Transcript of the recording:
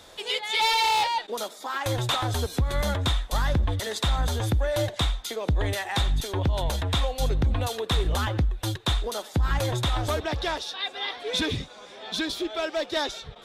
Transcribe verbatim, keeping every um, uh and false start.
When a fire starts to burn, right, and it starts to spread, you're gonna bring that attitude home. You don't want to do nothing with their life. When a fire starts to... Paul Blackash, je, je suis Paul Blackash.